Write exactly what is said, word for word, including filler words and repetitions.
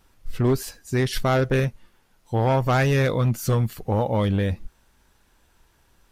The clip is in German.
Fluss-Seeschwalbe, Rohrweihe und Sumpf-Ohreule.